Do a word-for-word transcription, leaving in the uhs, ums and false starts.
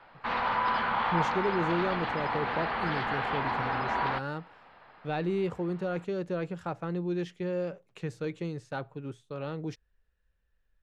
مشکل بزرگی هم با ترک‌های پاپ اینه که خیلی کم گوش میدم، ولی خب این ترک ترک خفنی بودش که کسایی که این سبک رو دوست دارن گوش